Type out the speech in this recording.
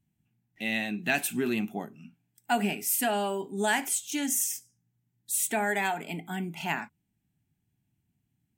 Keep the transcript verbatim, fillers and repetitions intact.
And that's really important. Okay, so let's just start out and unpack.